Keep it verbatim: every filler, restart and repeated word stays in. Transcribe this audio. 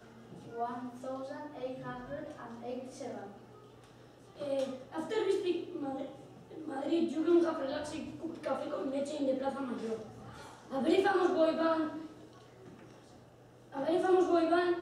one thousand eight hundred eighty-seven. Uh, after visiting Madrid, you can have a relaxing café con leche in the Plaza Mayor. A very famous boy band, a very famous boy band